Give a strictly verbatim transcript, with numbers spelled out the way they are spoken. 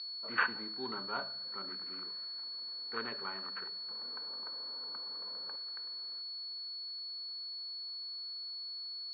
T C B pun anda twenty-three. Tena client itu.